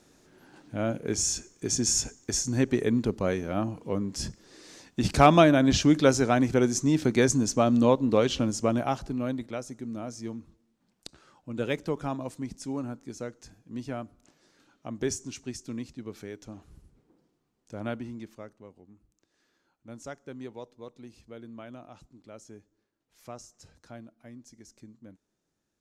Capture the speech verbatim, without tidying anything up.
Ja, es, es, ist, es ist ein Happy End dabei. Ja. Und ich kam mal in eine Schulklasse rein, ich werde das nie vergessen, es war im Norden Deutschlands, es war eine achte, neunte Klasse Gymnasium. Und der Rektor kam auf mich zu und hat gesagt, Micha, am besten sprichst du nicht über Väter. Dann habe ich ihn gefragt, warum. Und dann sagt er mir wortwörtlich, weil in meiner achten Klasse fast kein einziges Kind mehr